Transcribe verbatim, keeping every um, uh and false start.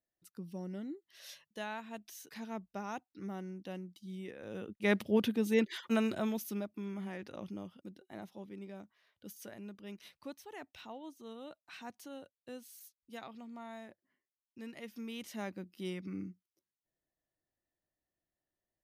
gewonnen. Da hat Kara Bartmann dann die äh, Gelb-Rote gesehen und dann äh, musste Meppen halt auch noch mit einer Frau weniger das zu Ende bringen. Kurz vor der Pause hatte es ja auch nochmal einen Elfmeter gegeben.